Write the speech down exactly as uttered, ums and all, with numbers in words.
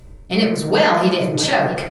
And it was well he didn't choke.